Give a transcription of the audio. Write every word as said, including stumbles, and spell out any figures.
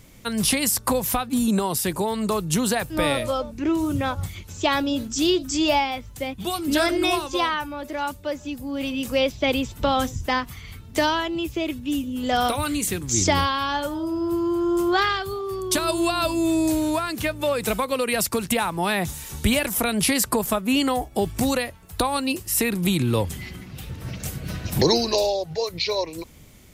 Francesco Favino, secondo Giuseppe. Nuovo Bruno, siamo i G G F. Buongiorno. Non ne siamo troppo sicuri di questa risposta. Tony Servillo. Tony Servillo. Ciao. Wow. Ciao wow. Anche a voi, tra poco lo riascoltiamo, eh. Pier Francesco Favino oppure Tony Servillo. Bruno, buongiorno.